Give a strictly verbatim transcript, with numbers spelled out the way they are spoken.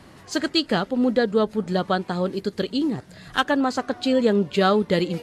Seketika pemuda dua puluh delapan tahun itu teringat akan masa kecil yang jauh dari